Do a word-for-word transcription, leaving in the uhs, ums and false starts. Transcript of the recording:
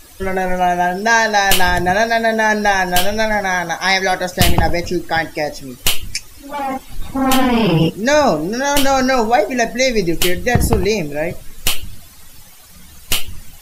I have a lot of stamina, bet you can't catch me. No, no, no, no. Why will I play with you, kid? That's so lame, right?